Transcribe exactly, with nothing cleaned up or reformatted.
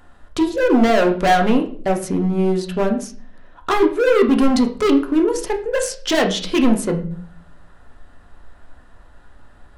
"Do you know, Brownie," Elsie mused once, "I really begin to think we must have misjudged Higginson."